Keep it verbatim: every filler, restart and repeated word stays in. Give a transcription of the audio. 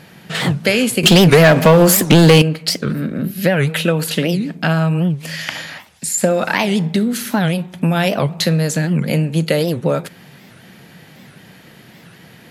Basically, they are both linked very closely. Um, so I do find my optimism in the daily work